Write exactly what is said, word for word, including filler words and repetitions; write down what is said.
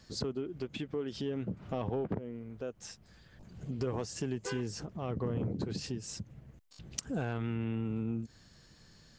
So the, the people here are hoping that the hostilities are going to cease. Um,